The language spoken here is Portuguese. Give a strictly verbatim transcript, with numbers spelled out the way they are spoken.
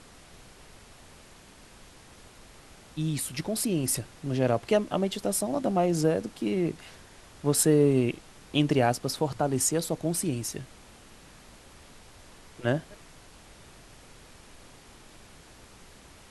Isso, de consciência, no geral. Porque a, a meditação nada mais é do que você, entre aspas, fortalecer a sua consciência, né?